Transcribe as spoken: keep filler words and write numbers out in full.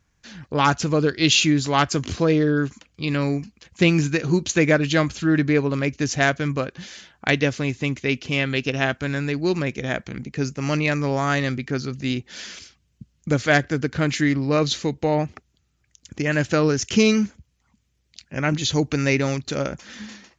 lots of other issues, lots of player, you know, things that hoops they got to jump through to be able to make this happen. But I definitely think they can make it happen, and they will make it happen because of the money on the line and because of the the fact that the country loves football. The N F L is king, and I'm just hoping they don't uh,